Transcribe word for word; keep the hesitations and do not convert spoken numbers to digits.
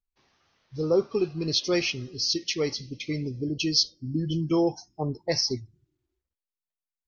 The local administration is situated between the villages Ludendorff and Essig.